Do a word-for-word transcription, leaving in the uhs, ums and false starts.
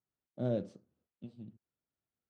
Evet. Hı hı.